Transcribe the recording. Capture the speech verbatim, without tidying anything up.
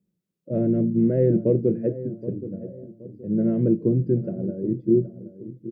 انا مايل برضو لحته ال- ان انا اعمل كونتنت على يوتيوب.